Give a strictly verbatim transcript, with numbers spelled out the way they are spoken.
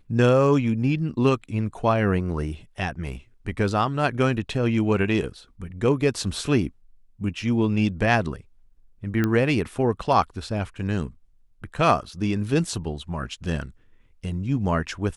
No, you needn't look inquiringly at me, because I'm not going to tell you what it is, but go get some sleep, which you will need badly, and be ready at four o'clock this afternoon, because the Invincibles march then, and you march with